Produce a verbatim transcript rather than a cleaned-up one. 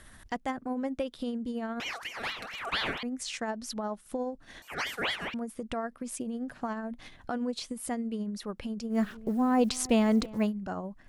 At that moment they came beyond shrubs, while full was the dark receding cloud on which the sunbeams were painting a wide-spanned rainbow.